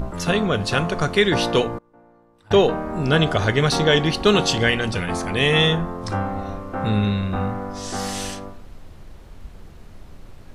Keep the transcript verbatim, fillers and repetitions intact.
最後までちゃんと書ける人と何か励ましがいる人の違いなんじゃないですかね。うーん